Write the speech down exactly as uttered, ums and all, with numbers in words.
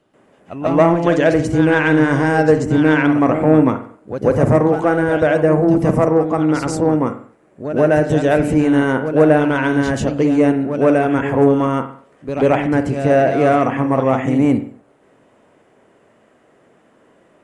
اللهم اجعل اجتماعنا هذا اجتماعا مرحوما وتفرقنا بعده تفرقا معصوما، ولا تجعل فينا ولا معنا شقيا ولا محروما برحمتك يا أرحم الراحمين.